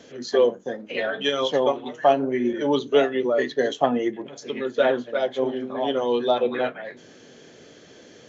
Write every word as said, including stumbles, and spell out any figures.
And so, thing. Yeah. You know, so finally, it was very like, basically I was finally able to customer satisfaction, you know, a lot of that.